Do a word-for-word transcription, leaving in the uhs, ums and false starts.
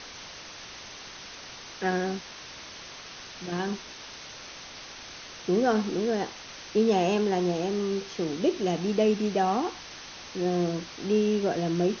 À. Vâng. Đúng rồi, đúng rồi ạ. Như nhà em là nhà em chủ đích là đi đây đi đó, ờ, đi, gọi là, mấy